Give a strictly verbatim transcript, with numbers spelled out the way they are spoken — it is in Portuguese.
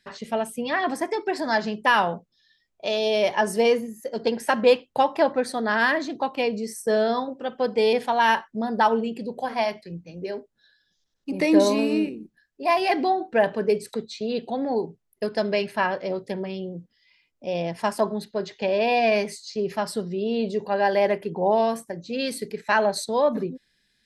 Te fala assim, ah, você tem um personagem tal? É, às vezes eu tenho que saber qual que é o personagem, qual que é a edição, para poder falar, mandar o link do correto, entendeu? Então, Entendi. e aí é bom para poder discutir, como eu também fa eu também é, faço alguns podcasts, faço vídeo com a galera que gosta disso, que fala sobre.